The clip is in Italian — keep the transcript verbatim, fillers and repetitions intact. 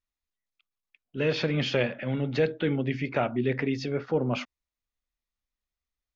L'essere in sé è un oggetto immodificabile che riceve forma